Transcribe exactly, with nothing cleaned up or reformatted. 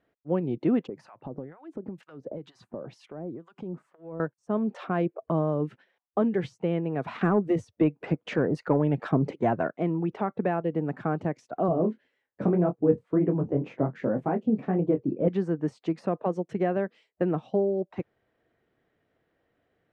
when you do a jigsaw puzzle, you're always looking for those edges first, right? You're looking for some type of understanding of how this big picture is going to come together. And we talked about it in the context of coming up with freedom within structure. If I can kind of get the edges of this jigsaw puzzle together, then the whole picture